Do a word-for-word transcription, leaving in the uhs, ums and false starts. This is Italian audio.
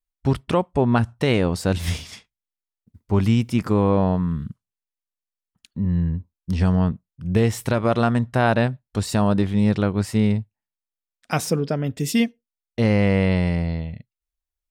purtroppo Matteo Salvini, politico, mh, diciamo, destra parlamentare, possiamo definirla così? Assolutamente sì. E...